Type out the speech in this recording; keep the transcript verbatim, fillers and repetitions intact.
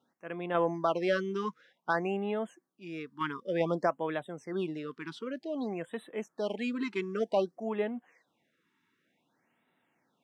termina bombardeando a niños y, bueno, obviamente a población civil, digo, pero sobre todo niños. Es, es terrible que no calculen